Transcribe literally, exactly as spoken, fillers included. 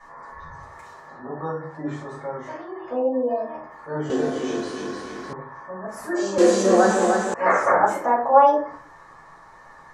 Ну-ка, ты что скажешь? Привет. Скажи. Существенно. Такой.